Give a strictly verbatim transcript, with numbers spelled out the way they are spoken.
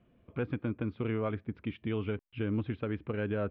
Presne ten, ten surrealistický štýl, že, že musíš sa vysporiadať